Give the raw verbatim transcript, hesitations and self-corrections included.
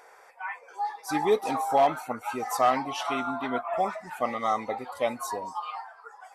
Sie wird in Form von vier Zahlen geschrieben, die mit Punkten voneinander getrennt sind.